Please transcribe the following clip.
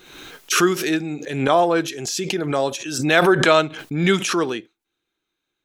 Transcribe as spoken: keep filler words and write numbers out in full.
Truth in, in knowledge and seeking of knowledge is never done neutrally.